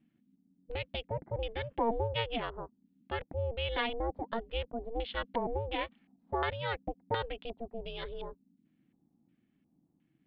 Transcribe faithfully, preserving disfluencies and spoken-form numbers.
मैं टिकट खरीदन पहले गै गया हा, पर फ्ही बी लाइना च अग्गे पुज्जने शा पैह्लें गै सारियां टिकटां बिकी चुकी दियां हियां।